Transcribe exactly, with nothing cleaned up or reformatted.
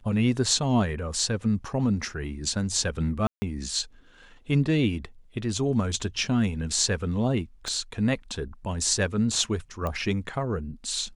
On either side are seven promontories and seven bays. Indeed, it is almost a chain of seven lakes connected by seven swift-rushing currents.